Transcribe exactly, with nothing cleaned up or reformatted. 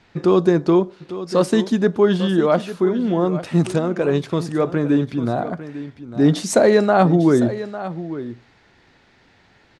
Tentou, tentou. Tentou, Só sei tentou. que depois Só de, sei eu que acho que foi depois um de, eu ano acho que foi tentando, um cara, a ano gente conseguiu tentando, cara, aprender a a gente conseguiu empinar. aprender a Daí a empinar. gente saía na Daí a gente rua aí. saía na rua aí.